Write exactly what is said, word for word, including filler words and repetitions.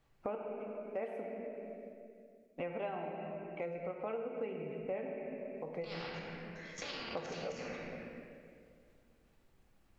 Esta é verão, queres ir para fora do país, certo? Ok. Ok, ok.